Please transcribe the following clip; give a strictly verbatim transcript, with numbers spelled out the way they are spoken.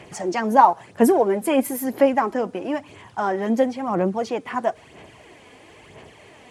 层这样绕。可是我们这一次是非常特别，因为呃仁增千宝仁波切它的